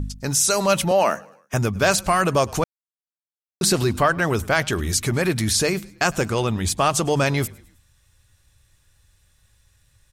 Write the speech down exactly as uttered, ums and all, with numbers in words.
and so much more. And the best part about Quince, exclusively partner with factories committed to safe, ethical, and responsible manufacturing.